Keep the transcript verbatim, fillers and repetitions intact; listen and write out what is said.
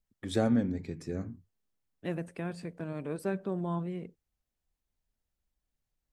Güzel memleket ya. Evet, gerçekten öyle. Özellikle o mavi